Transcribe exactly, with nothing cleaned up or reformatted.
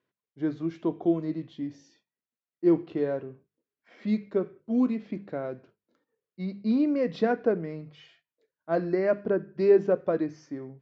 Jesus tocou nele e disse: eu quero, fica purificado. E imediatamente a lepra desapareceu.